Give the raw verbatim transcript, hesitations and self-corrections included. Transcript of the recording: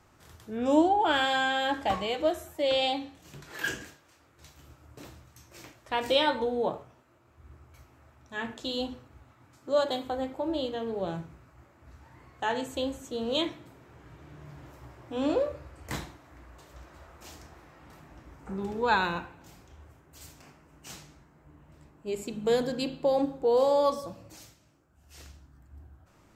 Lua, cadê você? Cadê a Lua? Aqui. Lua, tem que fazer comida, Lua. Dá licencinha. Hum? Lua. Esse bando de pomposo.